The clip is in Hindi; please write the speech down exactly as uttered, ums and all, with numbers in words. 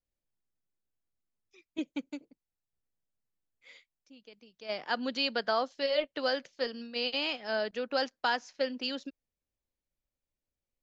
ठीक है ठीक है, अब मुझे ये बताओ फिर, ट्वेल्थ फिल्म में अ, जो ट्वेल्थ पास फिल्म थी उसमें